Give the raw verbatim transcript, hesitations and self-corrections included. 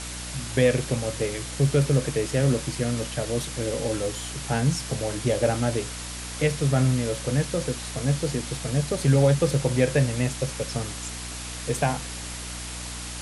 ver como te, justo esto lo que te decía, lo que hicieron los chavos eh, o los fans, como el diagrama de estos van unidos con estos, estos con estos y estos con estos, y luego estos se convierten en estas personas. Está